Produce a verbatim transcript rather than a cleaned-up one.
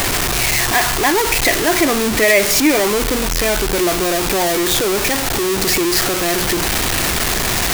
Ma non, cioè, non che non mi interessi, io ero molto emozionato per il laboratorio, solo che appunto si è riscoperto